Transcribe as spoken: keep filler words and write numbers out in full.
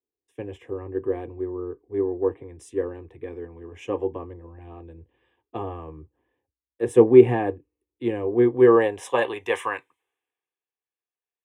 finished her undergrad, and we were we were working in C R M together, and we were shovel bumming around, and um, and so we had, you know, we we were in slightly different